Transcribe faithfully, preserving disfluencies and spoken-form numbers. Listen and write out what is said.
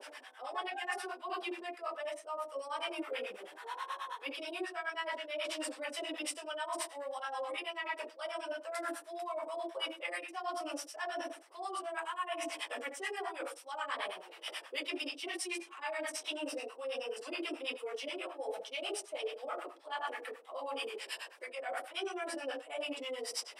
I want to get into a book you pick up and it's not the line you read. We can use our imaginations, pretend to be someone else for a while, or reenact a play on the third floor, roleplay fairy tales on the seventh, close our eyes, and pretend that we're flying. We can be gypsies, pirates, kings, and queens. We can be Virginia Woolf, James Tate, Marco Platt, or Capote. Forget our fingers in the pages.